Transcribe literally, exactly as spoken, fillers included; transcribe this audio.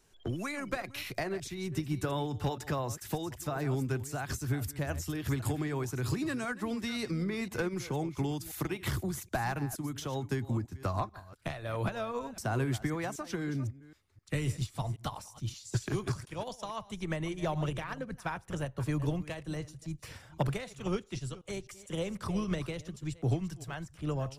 We're back! Energy Digital Podcast, Folge zweihundertsechsundfünfzig. Herzlich willkommen in unserer kleinen Nerdrunde mit dem Jean-Claude Frick aus Bern zugeschaltet. Guten Tag. Hallo, hallo. Salut, ist bei euch auch so schön? Hey, es ist fantastisch. Es ist wirklich grossartig. Ich meine, ich jammere gerne über das Wetter. Es hat noch viel Grund gegeben in der letzten Zeit. Aber gestern und heute ist es so extrem cool. Wir haben gestern zum Beispiel hundertzwanzig Kilowatt